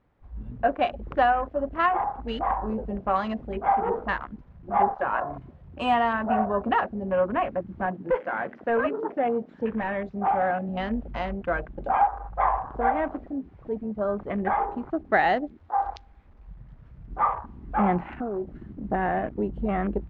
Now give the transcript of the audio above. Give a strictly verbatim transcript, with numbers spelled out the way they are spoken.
Okay, so for the past week, we've been falling asleep to this sound, this dog, and uh, being woken up in the middle of the night by the sound of this dog. So we've decided to take matters into our own hands and drug the dog. So we're going to put some sleeping pills in this piece of bread and hope that we can get